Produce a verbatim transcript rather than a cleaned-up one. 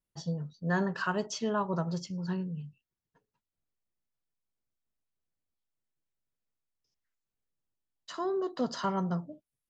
자신이 없어. 나는 가르치려고 남자친구 사귀는 게 아니야. 처음부터 잘한다고?